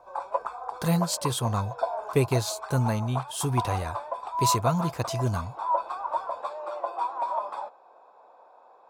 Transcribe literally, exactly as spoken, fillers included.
Train स्टेशनाव baggage दोननायनि सुबिधाया बेसेबां रैखाथि गोनां?